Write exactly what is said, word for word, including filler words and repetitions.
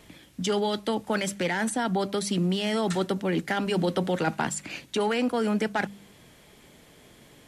Yo voto con esperanza, voto sin miedo, voto por el cambio, voto por la paz. Yo vengo de un departamento